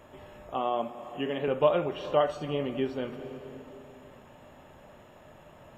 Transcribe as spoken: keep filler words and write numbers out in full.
Um, you're going to hit a button which starts the game and gives them